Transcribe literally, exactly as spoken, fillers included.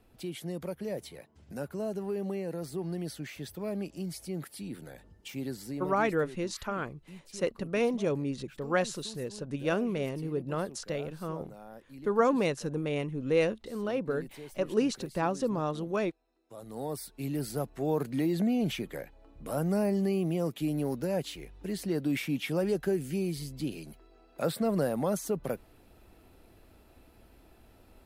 Течные проклятия, накладываемые разумными существами инстинктивно, через взаимодействие. The writer of his time set to banjo music the restlessness of the young man who would not stay at home, the romance of the man who lived and labored at least a thousand miles away. Понос или запор для изменщика. Банальные мелкие неудачи, преследующие человека весь день. Основная масса проклятий.